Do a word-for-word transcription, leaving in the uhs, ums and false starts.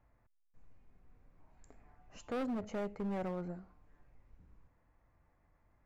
что означает имя роза